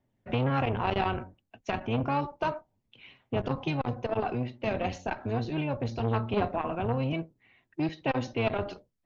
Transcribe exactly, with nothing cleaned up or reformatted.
webinaarin ajan chatin kautta. Ja toki voitte olla yhteydessä myös yliopiston hakijapalveluihin. Yhteystiedot